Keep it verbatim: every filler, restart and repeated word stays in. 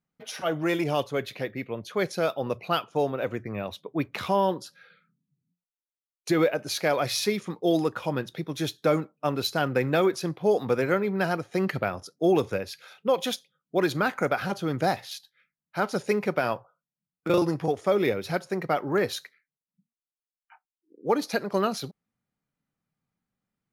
try really hard to educate people on Twitter, on the platform, and everything else, but we can't do it at the scale. I see from all the comments, people just don't understand. They know it's important, but they don't even know how to think about all of this. Not just what is macro, but how to invest, how to think about building portfolios, how to think about risk. What is technical analysis?